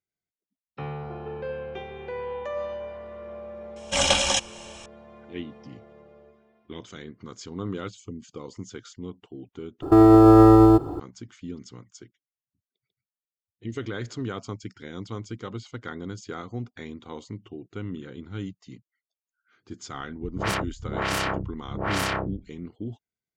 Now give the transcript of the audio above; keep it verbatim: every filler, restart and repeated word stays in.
Haiti. Laut Vereinten Nationen mehr als fünftausendsechshundert Tote zwanzig vierundzwanzig. Im Vergleich zum Jahr zwanzig dreiundzwanzig gab es vergangenes Jahr rund tausend Tote mehr in Haiti. Die Zahlen wurden von österreichischen Diplomaten und U N-Hochkommissar